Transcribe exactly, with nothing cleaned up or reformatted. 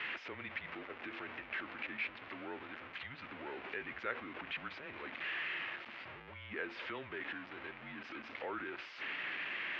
so many people have different interpretations of the world and different views of the world, and exactly like what you were saying, like, we as filmmakers and, and we as, as artists,